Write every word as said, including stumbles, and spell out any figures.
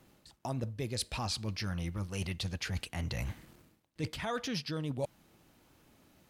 on the biggest possible journey related to the trick ending. The character's journey will